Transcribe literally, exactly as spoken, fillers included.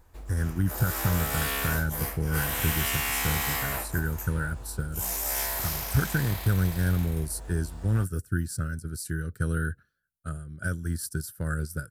And we've touched on the Black Crab before in previous episodes, like our serial killer episode. Um, torturing and killing animals is one of the three signs of a serial killer, um, at least as far as that